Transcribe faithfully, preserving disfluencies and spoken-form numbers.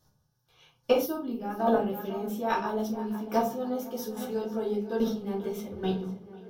Es obligada la referencia a las modificaciones que sufrió el proyecto original de Cermeño.